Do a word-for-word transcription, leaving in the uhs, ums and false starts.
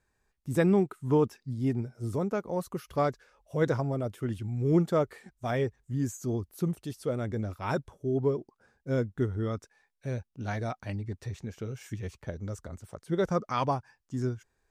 Die Sendung wird jeden Sonntag ausgestrahlt. Heute haben wir natürlich Montag, weil, wie es so zünftig zu einer Generalprobe äh, gehört, äh, leider einige technische Schwierigkeiten das Ganze verzögert hat. Aber diese